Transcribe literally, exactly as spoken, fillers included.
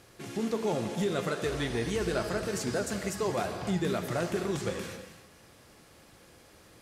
punto com y en la Fraternibrería de la Frater Ciudad San Cristóbal y de la Frater Roosevelt.